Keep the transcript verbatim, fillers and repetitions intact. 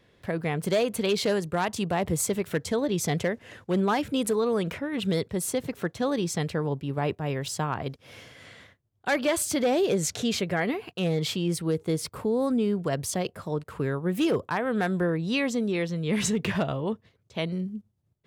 program today. Today's show is brought to you by Pacific Fertility Center. When life needs a little encouragement, Pacific Fertility Center will be right by your side. Our guest today is Keisha Garner, and she's with this cool new website called Queer Review. I remember years and years and years ago, ten,